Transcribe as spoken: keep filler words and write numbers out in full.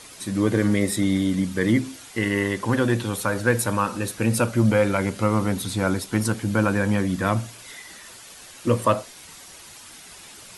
sì, due o tre mesi liberi e come ti ho detto sono stato in Svezia, ma l'esperienza più bella, che proprio penso sia l'esperienza più bella della mia vita, l'ho fatta